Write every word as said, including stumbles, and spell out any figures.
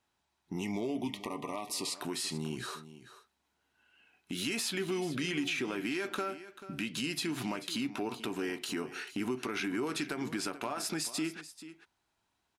не могут пробраться сквозь них. Если вы убили человека, бегите в Маки Порто-Векьо, и вы проживете там в безопасности